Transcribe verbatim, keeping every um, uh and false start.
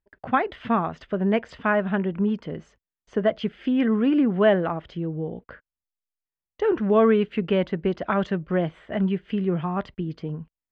quite fast for the next five hundred meters so that you feel really well after your walk. Don't worry if you get a bit out of breath and you feel your heart beating.